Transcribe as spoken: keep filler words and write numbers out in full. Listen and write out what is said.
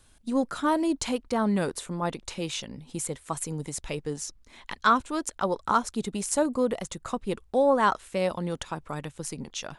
"You will kindly take down notes from my dictation," he said, fussing with his papers, "and afterwards I will ask you to be so good as to copy it all out fair on your typewriter for signature."